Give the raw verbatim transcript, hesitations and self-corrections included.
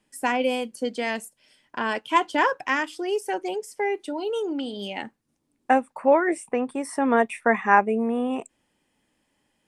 excited to just uh, catch up, Ashley. So thanks for joining me. Of course. Thank you so much for having me.